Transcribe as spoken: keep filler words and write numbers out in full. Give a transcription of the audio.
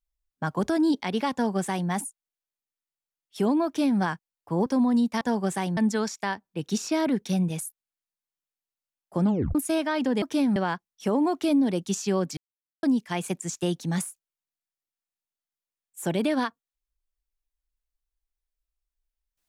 誠にありがとうございます。兵庫県は子ともに多とござい誕生した歴史ある県です。この音声ガイドで県は兵庫県の歴史を順に解説していきます。それでは